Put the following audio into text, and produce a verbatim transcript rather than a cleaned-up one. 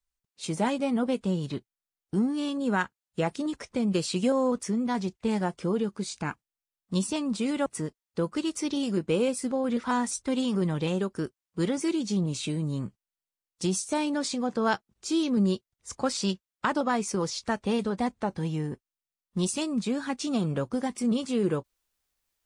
取材で述べている。運営には焼肉店で修行を積んだ実弟が協力した。にせんじゅうろくねん、独立リーグベースボールファーストリーグのゼロろく、ブルズ理事に就任。実際の仕事はチームに少しアドバイスをした程度だったという。にせんじゅうはちねんろくがつにじゅうろく